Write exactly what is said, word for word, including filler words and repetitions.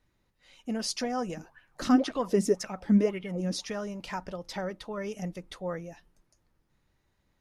In Australia, conjugal visits are permitted in the Australian Capital Territory and Victoria.